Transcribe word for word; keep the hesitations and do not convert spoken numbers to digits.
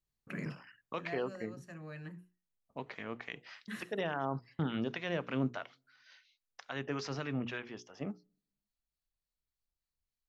Horrible. Ok, Por algo ok, debo ser buena. ok, ok. Yo te quería, hmm, yo te quería preguntar, ¿a ti te gusta salir mucho de fiesta, sí?